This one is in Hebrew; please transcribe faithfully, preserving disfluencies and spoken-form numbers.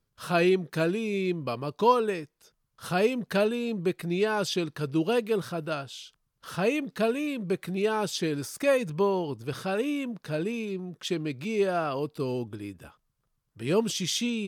חיים קלים במכולת, חיים קלים בקנייה של כדורגל חדש, חיים קלים בקנייה של סקייטבורד, וחיים קלים כשמגיע אוטו גלידה. ביום שישי